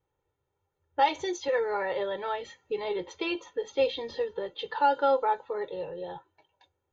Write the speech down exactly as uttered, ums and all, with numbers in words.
Licensed to Aurora, Illinois, United States, the station serves the Chicago-Rockford area.